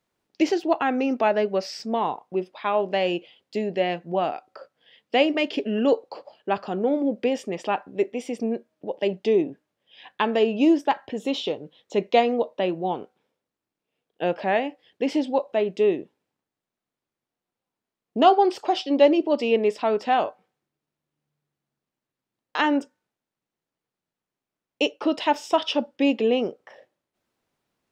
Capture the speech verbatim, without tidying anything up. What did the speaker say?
This is what I mean by they were smart with how they do their work. They make it look like a normal business, like this is what they do. And they use that position to gain what they want. Okay? This is what they do. No one's questioned anybody in this hotel. And it could have such a big link